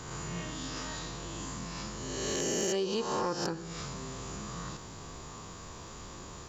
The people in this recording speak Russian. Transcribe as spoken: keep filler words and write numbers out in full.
найди фото